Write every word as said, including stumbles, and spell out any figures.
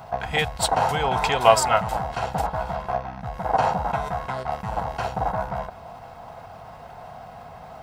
A hit will kill us now.